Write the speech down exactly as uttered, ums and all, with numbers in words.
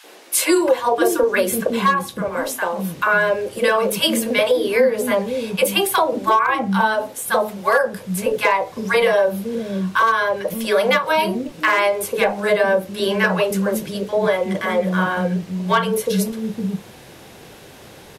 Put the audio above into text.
to help us erase the past from ourselves. Um, you know, it takes many years, and it takes a lot of self-work to get rid of um, feeling that way, and to get rid of being that way towards people, and, and um, wanting to just